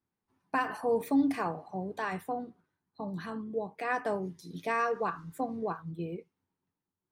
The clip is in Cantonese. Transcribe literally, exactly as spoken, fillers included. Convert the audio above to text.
八號風球好大風，紅磡獲嘉道依家橫風橫雨